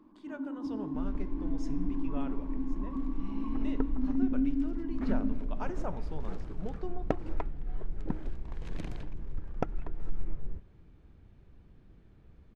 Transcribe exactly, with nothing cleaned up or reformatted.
明らかなそのマーケットの線引きがあるわけですね。で、例えばリトル・リチャードとかアレサもそうなんですけど、もともと